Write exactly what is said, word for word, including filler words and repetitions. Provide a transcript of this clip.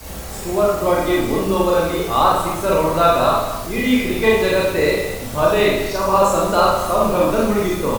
Stuart ಬ್ರಾಡ್ಗೆ ಒಂದು ಓವರಲ್ಲಿ ಆರು sixer ಹೊಡೆದಾಗ ಇಡೀ ಕ್ರಿಕೆಟ್ ಜಗತ್ತೇ ಭಲೆ ಶಬಾಸ್ ಅಂತ ಸಂಭ್ರಮದಲ್ಲಿ ಮುಳುಗಿತ್ತು.